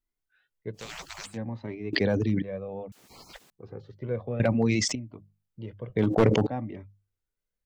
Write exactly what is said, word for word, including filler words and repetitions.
Que todos decíamos ahí de que era dribleador. O sea, su estilo de juego era muy distinto. Y es porque el cuerpo cambia.